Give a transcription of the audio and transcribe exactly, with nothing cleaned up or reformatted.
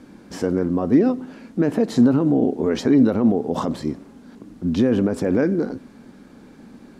السنة الماضية ما فاتش درهم وعشرين درهم وخمسين. الدجاج مثلا